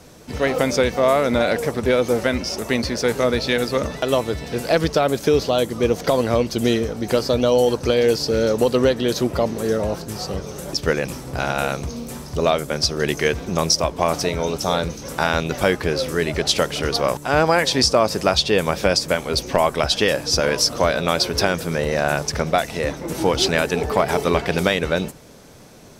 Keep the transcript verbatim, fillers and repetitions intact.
Great fun so far, and a couple of the other events I've been to so far this year as well. I love it. Every time it feels like a bit of coming home to me, because I know all the players, uh, all the regulars who come here often. So it's brilliant. Um, the live events are really good, non-stop partying all the time, and the poker's really good structure as well. Um, I actually started last year. My first event was Prague last year, so it's quite a nice return for me uh, to come back here. Unfortunately, I didn't quite have the luck in the main event.